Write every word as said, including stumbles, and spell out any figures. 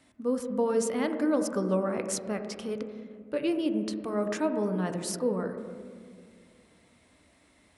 Both boys and girls galore, I expect, kid, but you needn't borrow trouble in either score.